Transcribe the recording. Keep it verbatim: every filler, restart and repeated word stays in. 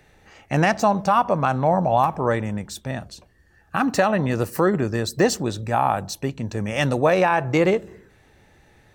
And that's on top of my normal operating expense. I'm telling you the fruit of this, this was God speaking to me. And the way I did it,